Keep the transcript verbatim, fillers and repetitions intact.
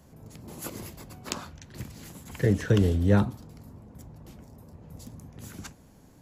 这一侧也一样。